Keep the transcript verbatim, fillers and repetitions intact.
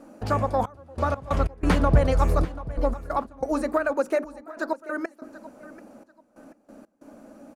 Tropical, biological, beating up any obstacle, obstacle, obstacle, Uzi Greta was capable, scary